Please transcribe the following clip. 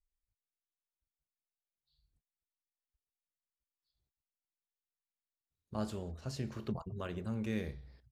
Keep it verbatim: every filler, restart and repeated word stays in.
맞아. 사실 그것도 맞는 말이긴 한 게,